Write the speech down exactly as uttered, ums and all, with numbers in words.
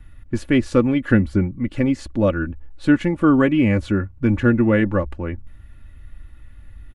His face suddenly crimson, McKinney spluttered, searching for a ready answer, then turned away abruptly.